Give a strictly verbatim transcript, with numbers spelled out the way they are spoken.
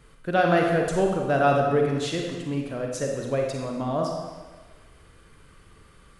Could I make her talk of that other brigand ship which Miko had said was waiting on Mars?